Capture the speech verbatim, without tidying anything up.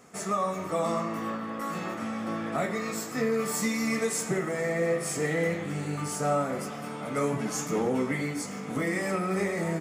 It's long gone. I can still see the spirits in his eyes. I know his stories will live.